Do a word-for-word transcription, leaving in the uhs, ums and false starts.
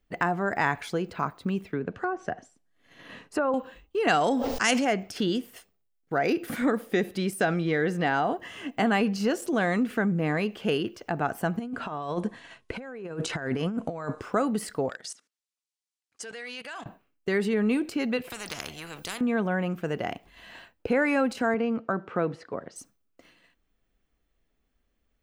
ever actually talked me through the process. So, you know, I've had teeth, right, for fifty some years now. And I just learned from Mary Kate about something called perio-charting or probe scores. So there you go. There's your new tidbit for the day. You have done your learning for the day. Perio-charting or probe scores.